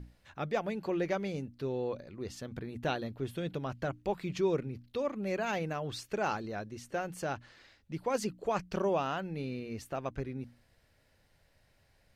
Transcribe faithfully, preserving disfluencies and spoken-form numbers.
Abbiamo in collegamento, lui è sempre in Italia in questo momento, ma tra pochi giorni tornerà in Australia a distanza di quasi quattro anni, stava per iniziare